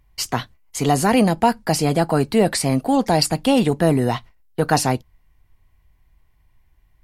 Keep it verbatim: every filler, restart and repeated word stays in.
sillä Zarina pakkasi ja jakoi työkseen kultaista keijupölyä, joka sai